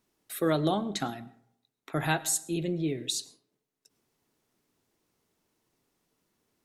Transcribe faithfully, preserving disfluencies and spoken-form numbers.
For a long time, perhaps even years.